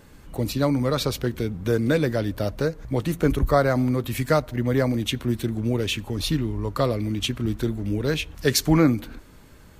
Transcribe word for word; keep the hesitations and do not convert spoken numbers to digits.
Conțineau numeroase aspecte de nelegalitate, motiv pentru care am notificat Primăria Municipiului Târgu Mureș și Consiliul Local al Municipiului Târgu Mureș, expunând